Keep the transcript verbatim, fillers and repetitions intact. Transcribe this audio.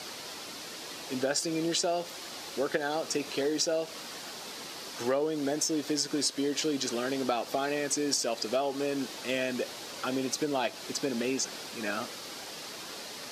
investing in yourself, working out, taking care of yourself, growing mentally, physically, spiritually, just learning about finances, self-development, and I mean, it's been like, it's been amazing, you know?